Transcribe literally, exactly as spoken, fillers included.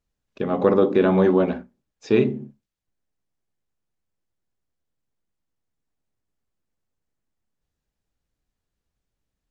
que me acuerdo que era muy buena. ¿Sí?